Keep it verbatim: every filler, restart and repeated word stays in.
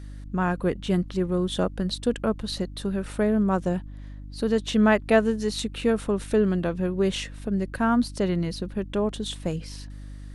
Margaret gently rose up and stood opposite to her frail mother, so that she might gather the secure fulfillment of her wish from the calm steadiness of her daughter's face.